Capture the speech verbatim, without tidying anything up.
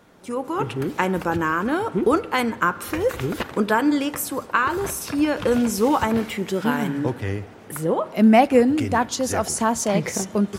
Joghurt, mhm. eine Banane mhm. und einen Apfel mhm. und dann legst du alles hier in so eine Tüte rein. Okay. So? Megan, Duchess of Sussex und